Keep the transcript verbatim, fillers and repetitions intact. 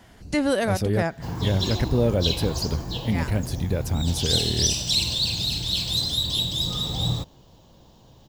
Det ved jeg altså, godt, du jeg, kan. Ja, jeg kan bedre relatere til det, end ja. jeg kan til de der tegneserier.